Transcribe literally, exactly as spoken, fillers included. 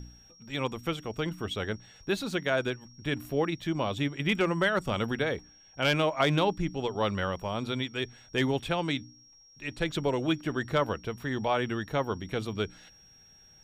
you know, the physical things for a second. This is a guy that did forty-two miles. He, he did a marathon every day. And I know I know people that run marathons, and he, they, they will tell me it takes about a week to recover, to, for your body to recover because of the